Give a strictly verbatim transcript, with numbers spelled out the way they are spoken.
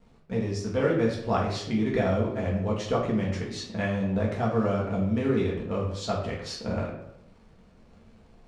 It is the very best place for you to go and watch documentaries, and they cover a, a myriad of subjects. Uh,